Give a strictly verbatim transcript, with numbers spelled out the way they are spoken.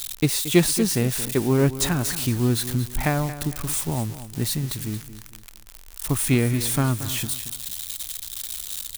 It's just as if it were a task he was compelled to perform this interview, for fear his father should